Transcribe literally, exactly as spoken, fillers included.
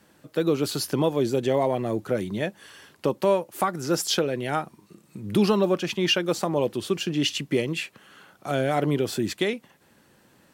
Tego, że systemowość zadziałała na Ukrainie, to to fakt zestrzelenia dużo nowocześniejszego samolotu S U trzydzieści pięć armii rosyjskiej,